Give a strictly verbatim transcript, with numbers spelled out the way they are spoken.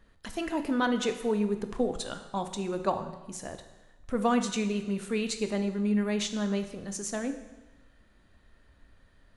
"I think I can manage it for you with the porter after you are gone," he said, "provided you leave me free to give any remuneration I may think necessary."